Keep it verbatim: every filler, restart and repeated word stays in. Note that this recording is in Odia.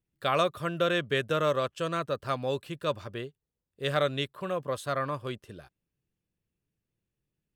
କାଳଖଣ୍ଡରେ ବେଦର ରଚନା ତଥା ମୌଖିକ ଭାବେ ଏହାର ନିଖୁଣ ପ୍ରସାରଣ ହୋଇଥିଲା ।